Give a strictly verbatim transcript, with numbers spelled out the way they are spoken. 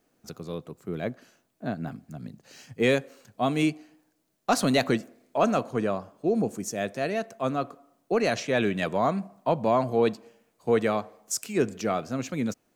ezek az adatok főleg. Nem, nem mind. Ami azt mondják, hogy annak, hogy a home office elterjedt, annak óriási előnye van abban, hogy, hogy a skilled jobs, na most megint